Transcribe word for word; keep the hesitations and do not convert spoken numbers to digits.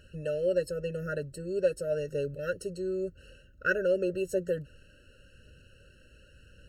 know. That's all they know how to do. That's all that they want to do. I don't know. Maybe it's like they're